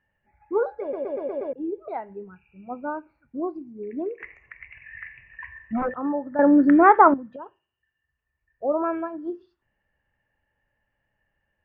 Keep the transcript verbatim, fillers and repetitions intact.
Muz izleyen maçtı. Maza muz yiyelim. Ama o kadar muzu nereden bulacağız? Ormandan geç.